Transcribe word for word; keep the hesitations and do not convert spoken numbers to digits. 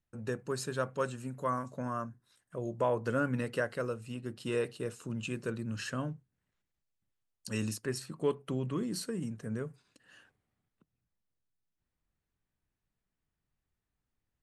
Depois você já pode vir com a, com a, é o baldrame, né? Que é aquela viga que é, que é fundida ali no chão. Ele especificou tudo isso aí, entendeu?